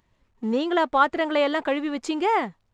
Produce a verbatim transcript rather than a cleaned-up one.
நீங்களா பாத்திரங்களை எல்லாம் கழுவி வச்சீங்க?